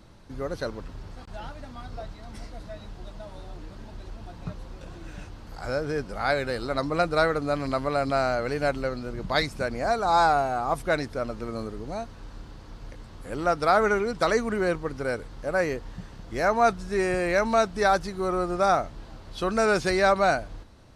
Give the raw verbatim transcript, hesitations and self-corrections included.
இதோட செயல்பட்டு அதாவது திராவிட இல்லை நம்மலாம் திராவிடம் தானே. நம்மளாம் என்ன வெளிநாட்டில் வந்துருக்கு பாகிஸ்தானியா இல்லை ஆப்கானிஸ்தானத்துலேருந்து வந்திருக்குமா? எல்லா திராவிடர்களுக்கும் தலைக்குடிவை ஏற்படுத்துகிறாரு. ஏன்னா ஏமாற்றி ஏமாற்றி ஆட்சிக்கு வருவது தான், சொன்னதை செய்யாமல்